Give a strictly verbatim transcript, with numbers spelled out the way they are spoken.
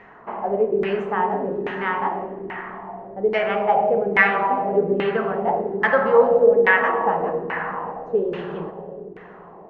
അതൊരു ഡിവൈസ് ആണ്, മെഷീനാണ്. അതിൽ രണ്ടറ്റം ഉണ്ടായിരിക്കും, ഒരു ബ്ലേഡുമുണ്ട്. അത് ഉപയോഗിച്ചുകൊണ്ടാണ് തല ഛേദിക്കുന്നത്.